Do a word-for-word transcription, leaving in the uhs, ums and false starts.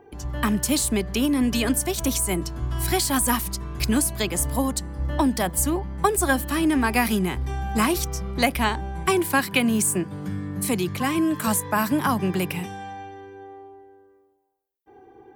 Am Tisch mit denen, die uns wichtig sind. Frischer Saft, knuspriges Brot und dazu unsere feine Margarine. Leicht, lecker, einfach genießen. Für die kleinen, kostbaren Augenblicke.